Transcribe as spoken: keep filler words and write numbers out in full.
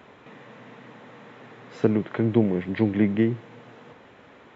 салют как думаешь джунгли гей